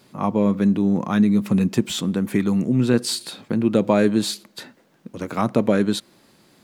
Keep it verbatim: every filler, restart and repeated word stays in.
Aber wenn du einige von den Tipps und Empfehlungen umsetzt, wenn du dabei bist oder gerade dabei bist,